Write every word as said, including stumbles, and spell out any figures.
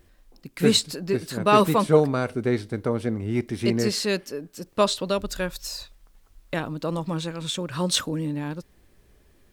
De Quist, dus, de, het dus, gebouw van... Het is niet van, zomaar dat deze tentoonstelling hier te zien het is. is het, het, het past wat dat betreft, ja, om het dan nog maar zeggen, als een soort handschoen inderdaad.